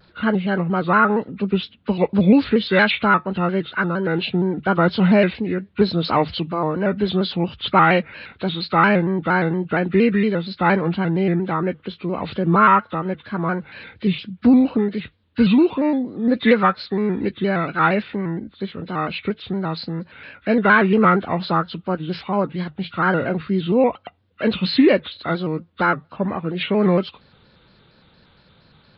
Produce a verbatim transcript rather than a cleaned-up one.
kann ich ja nochmal sagen, du bist beruflich sehr stark unterwegs, anderen Menschen dabei zu helfen, ihr Business aufzubauen. Ne? Business hoch zwei, das ist dein, dein, dein Baby, das ist dein Unternehmen, damit bist du auf dem Markt, damit kann man dich buchen, dich besuchen, mit dir wachsen, mit dir reifen, sich unterstützen lassen. Wenn da jemand auch sagt, so, boah, diese Frau, die hat mich gerade irgendwie so interessiert, also da kommen auch in die Shownotes